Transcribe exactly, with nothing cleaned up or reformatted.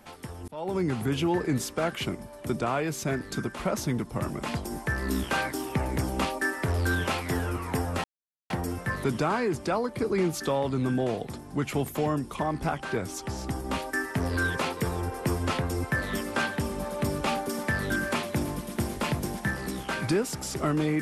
Following a visual inspection, the die is sent to the pressing department. The die is delicately installed in the mold, which will form compact discs. Discs are made